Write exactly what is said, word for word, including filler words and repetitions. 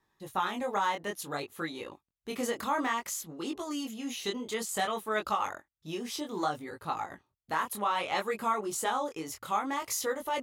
to find a ride that's right for you. Because at CarMax, we believe you shouldn't just settle for a car. You should love your car. That's why every car we sell is CarMax certified